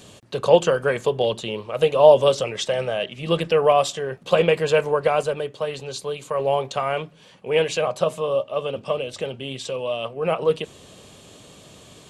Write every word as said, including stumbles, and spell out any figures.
The Colts are a great football team. I think all of us understand that. If you look at their roster, playmakers everywhere, guys that made plays in this league for a long time, and we understand how tough a, of an opponent it's going to be. So uh, we're not looking